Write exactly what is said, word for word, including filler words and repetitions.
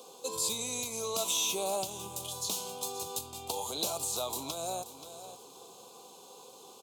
Тіла вщерть, погляд завмер.